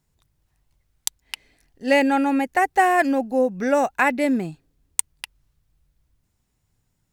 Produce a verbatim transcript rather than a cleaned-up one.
Le nɔnɔmetata nogo blɔ aɖe me,